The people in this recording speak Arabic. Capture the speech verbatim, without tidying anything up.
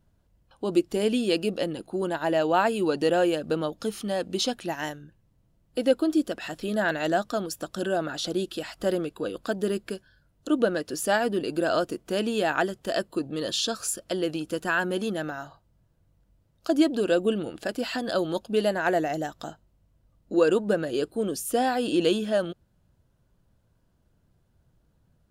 وبالتالي يجب أن نكون على وعي ودراية بموقفنا بشكل عام. إذا كنت تبحثين عن علاقة مستقرة مع شريك يحترمك ويقدرك، ربما تساعد الإجراءات التالية على التأكد من الشخص الذي تتعاملين معه. قد يبدو الرجل منفتحاً أو مقبلاً على العلاقة، وربما يكون الساعي إليها